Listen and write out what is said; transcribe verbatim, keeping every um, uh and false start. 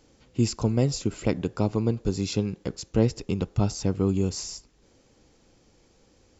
his comments reflect the government's position expressed in the past several years